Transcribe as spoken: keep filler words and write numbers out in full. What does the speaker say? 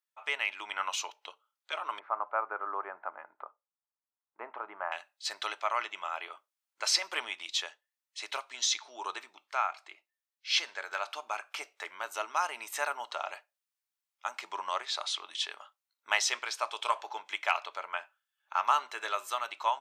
appena illuminano sotto, però non mi fanno perdere l'orientamento. Dentro di me sento le parole di Mario. Da sempre mi dice: sei troppo insicuro, devi buttarti, scendere dalla tua barchetta in mezzo al mare e iniziare a nuotare. Anche Bruno Risas lo diceva. Ma è sempre stato troppo complicato per me. Amante della zona di comfort,